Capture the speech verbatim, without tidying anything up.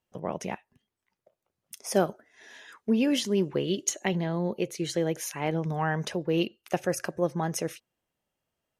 the world yet. So we usually wait. I know it's usually like societal norm to wait the first couple of months or